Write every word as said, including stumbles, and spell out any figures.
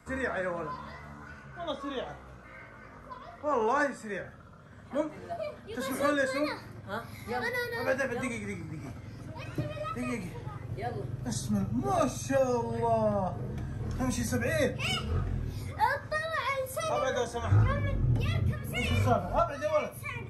سريعة يا ولد، والله سريعة، والله سريعة. مم تسمحون لي اسوق؟ ها؟ يلا أنا أنا دقيقة دقيقة دقيقة دقيقة يلا اسمع ما شاء الله تمشي سبعين. اطلع لسانك ابعد لو سمحت. يركب سريع ابعد يا ولد.